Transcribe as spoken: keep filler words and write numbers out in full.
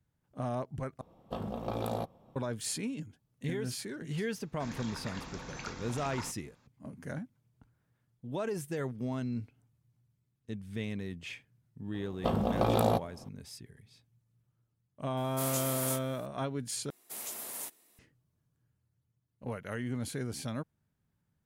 Uh, but what I've seen in here's, this series. Here's the problem from the Suns' perspective, as I see it. Okay. What is their one advantage, really, matchup-wise in this series? Uh, I would say... What, are you going to say the center?